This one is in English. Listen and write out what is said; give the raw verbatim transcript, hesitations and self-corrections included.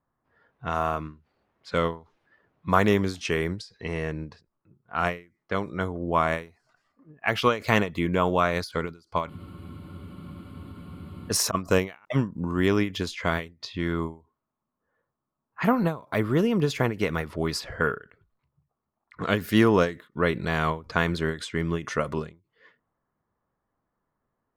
Um, so my name is James, and I don't know why. Actually, I kind of do know why I started this pod. It's something I'm really just trying to. I don't know. I really am just trying to get my voice heard. I feel like right now times are extremely troubling.